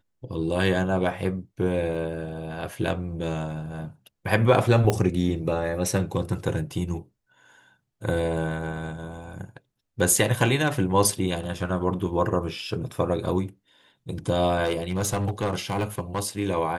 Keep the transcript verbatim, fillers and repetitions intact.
والله انا بحب آه، افلام آه، بحب بقى افلام مخرجين بقى، يعني مثلا كوانتين تارانتينو. آه، بس يعني خلينا في المصري، يعني عشان انا برضو بره مش بتفرج قوي. انت يعني مثلا ممكن ارشح لك في المصري لو